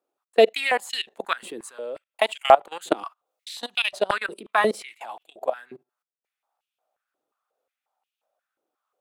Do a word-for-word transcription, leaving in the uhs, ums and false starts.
在第二次不管选择 H R 多少，失败之后用一般协调过关。